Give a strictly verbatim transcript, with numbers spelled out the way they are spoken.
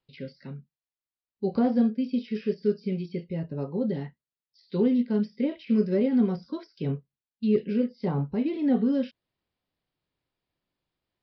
прическам. Указом тысяча шестьсот семьдесят пятого года стольникам, стряпчим и дворянам московским и жильцам повелено было